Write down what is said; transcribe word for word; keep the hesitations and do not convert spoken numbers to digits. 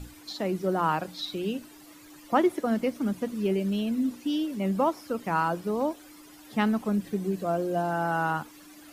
a isolarci, quali secondo te sono stati gli elementi nel vostro caso che hanno contribuito al,